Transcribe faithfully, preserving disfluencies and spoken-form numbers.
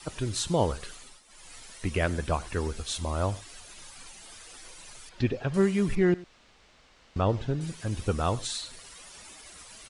"Captain Smollett," began the doctor with a smile, "did ever you hear Mountain and the Mouse?"